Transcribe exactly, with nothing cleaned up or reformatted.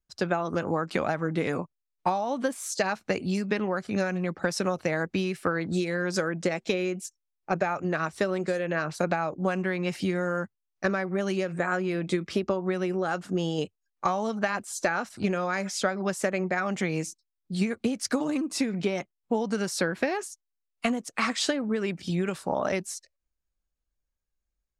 development work you'll ever do. All the stuff that you've been working on in your personal therapy for years or decades about not feeling good enough, about wondering if you're, am I really of value? Do people really love me? All of that stuff, you know, I struggle with setting boundaries. You, it's going to get pulled to the surface, and it's actually really beautiful. It's,